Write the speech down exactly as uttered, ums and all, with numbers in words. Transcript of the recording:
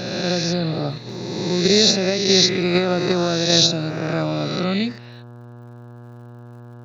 Per exemple, voldria saber qui escrigué la teua adreça de correu electrònic?